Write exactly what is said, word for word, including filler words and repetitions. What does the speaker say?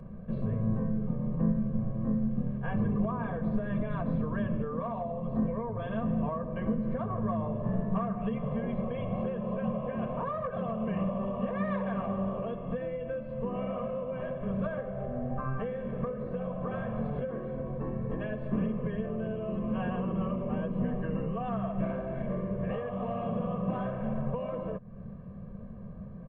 As the choir sang, I surrender all, the squirrel ran up Art Newman's coveralls. Art leaped to his feet and said, "Something got hard on me." Yeah! The day the squirrel went berserk in the first self-righteous church in that sleepy little town of Pascagoula. It was a fight for